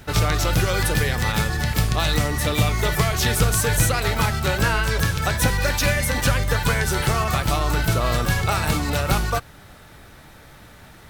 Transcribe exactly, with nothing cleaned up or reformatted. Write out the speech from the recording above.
I grew to be a man. I learned to love the virtues of Sid Sally MacDonald. I took the cheers and drank the beers and crawled back home and done. I ended up